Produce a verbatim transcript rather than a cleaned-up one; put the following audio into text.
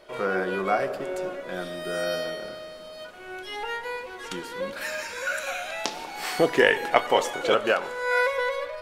Uh, you like it, and uh, see you soon. Ok, a posto, ce l'abbiamo.